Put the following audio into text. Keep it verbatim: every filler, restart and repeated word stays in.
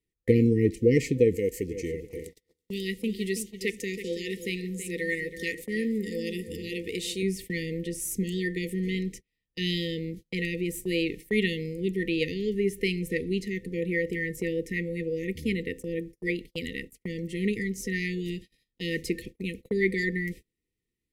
gun rights. Why should they vote for the G O P? Well, I think you just ticked off a lot of things that are in our platform, a lot of a lot of issues from just smaller government, um, and obviously freedom, liberty, all of these things that we talk about here at the R N C all the time. And we have a lot of candidates, a lot of great candidates, from Joni Ernst in Iowa uh, to you know Cory Gardner